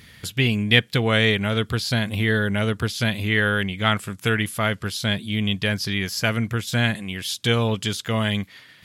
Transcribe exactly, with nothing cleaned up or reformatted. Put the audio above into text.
it's being nipped away, another percent here, another percent here, and you've gone from thirty-five percent union density to seven percent, and you're still just going